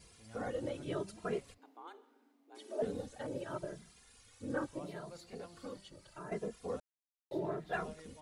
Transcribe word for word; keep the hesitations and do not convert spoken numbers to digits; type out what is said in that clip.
Gardening yields quite much better than any other. Nothing else can approach it, either for or bounty.